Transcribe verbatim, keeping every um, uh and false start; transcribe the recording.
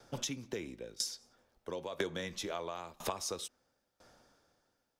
inteiras. Provavelmente Alá faça